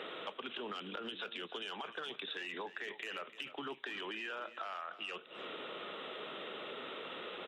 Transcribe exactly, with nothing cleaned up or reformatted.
por el Tribunal Administrativo de Cundinamarca, en el que se dijo que el artículo que dio vida a, y a